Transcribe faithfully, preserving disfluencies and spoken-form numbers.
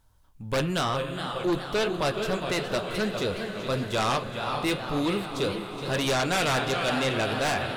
बन्ना उत्तर पश्चिम ते दक्षिण च पंजाब ते पूर्व च हरियाणा राज्य कन्नै लगदा है।